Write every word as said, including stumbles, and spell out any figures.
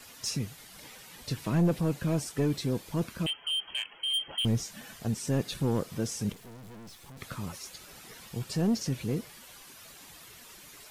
two. To find the podcast, go to your podcast and search for the Saint Albans Podcast. Alternatively,